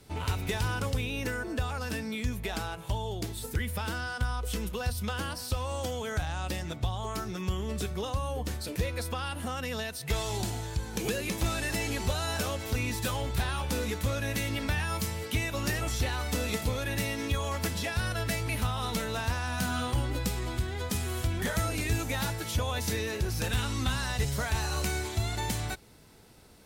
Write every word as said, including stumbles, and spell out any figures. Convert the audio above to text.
I've got a wiener, darling, and you've got holes. Three fine options, bless my soul. We're out in the barn, the moon's aglow. So pick a spot, honey, let's go. Will you put it in your butt? Oh, please don't pout. Will you put it in your mouth? Give a little shout. Will you put it in your vagina? Make me holler loud. Girl, you got the choices, and I'm mighty proud.